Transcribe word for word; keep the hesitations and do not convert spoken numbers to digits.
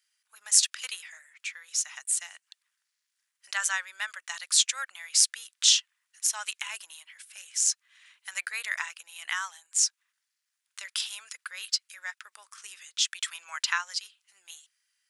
We must pity her, Teresa had said. And as I remembered that extraordinary speech, and saw the agony in her face, and the greater agony in Alan's, there came the great irreparable cleavage between mortality and me.